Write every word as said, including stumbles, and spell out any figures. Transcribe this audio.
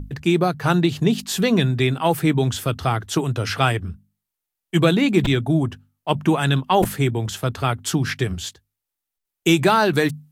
Der Arbeitgeber kann dich nicht zwingen, den Aufhebungsvertrag zu unterschreiben. Überlege dir gut, ob du einem Aufhebungsvertrag zustimmst. Egal welche